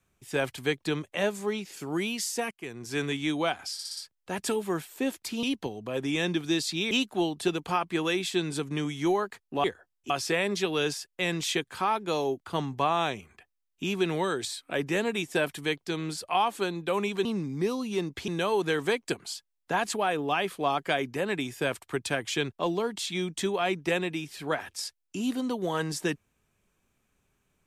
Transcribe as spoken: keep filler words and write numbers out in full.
theft victim every three seconds in the U S That's over fifteen people by the end of this year, equal to the populations of New York, Los Angeles, and Chicago combined. Even worse, identity theft victims often don't even million people know they're victims. That's why LifeLock Identity Theft Protection alerts you to identity threats, even the ones that